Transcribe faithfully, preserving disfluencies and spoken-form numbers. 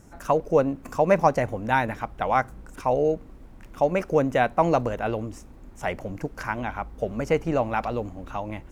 เขาควรเขาไม่พอใจผมได้นะครับแต่ว่าเขาเขาไม่ควรจะต้องระเบิดอารมณ์ใส่ผมทุกครั้งอะครับผมไม่ใช่ที่รองรับอารมณ์ของเขาไง